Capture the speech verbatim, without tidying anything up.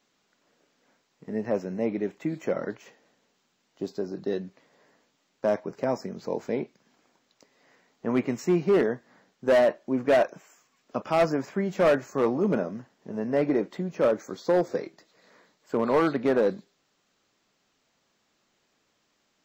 and it has a negative two charge, just as it did back with calcium sulfate. And we can see here that we've got a positive three charge for aluminum and a negative two charge for sulfate. So in order to get a